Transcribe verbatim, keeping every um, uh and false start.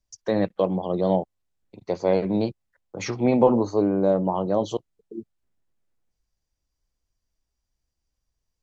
التانية بتوع المهرجانات. انت فاهمني؟ بشوف مين برضه في المهرجانات صوت.